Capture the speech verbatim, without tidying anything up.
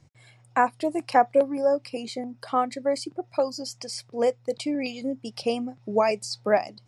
After the capital relocation, controversy proposals to split the two regions became widespread.